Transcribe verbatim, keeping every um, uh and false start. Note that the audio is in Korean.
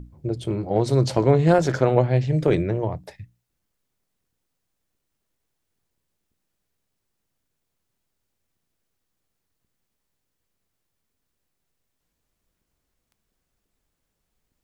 근데 좀 어느 정도 적응해야지 그런 걸 할 힘도 있는 것 같아.